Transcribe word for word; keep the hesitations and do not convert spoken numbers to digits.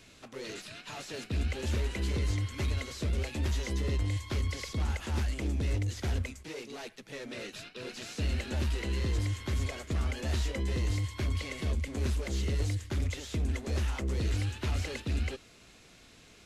Bridge, house says beepers, raise the kids, make another circle like you just did. Get this spot hot and humid, it's gotta be big like the pyramids. They were just saying it like it is. If you got a problem, that's your biz. You can't help you is what she is. You just human, we're hybrids. House says beepers.